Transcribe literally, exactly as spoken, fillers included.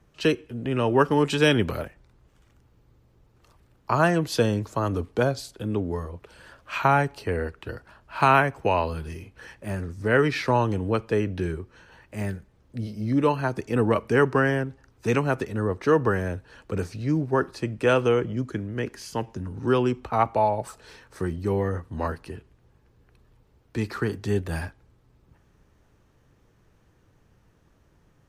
you know, working with just anybody. I am saying find the best in the world, high character, high quality, and very strong in what they do. And you don't have to interrupt their brand. They don't have to interrupt your brand. But if you work together, you can make something really pop off for your market. Big Crit did that.